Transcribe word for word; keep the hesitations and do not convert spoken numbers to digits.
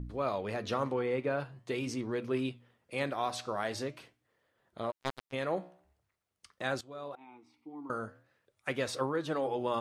Well, we had John Boyega, Daisy Ridley, and Oscar Isaac uh, on the panel, as well as former, I guess, original alum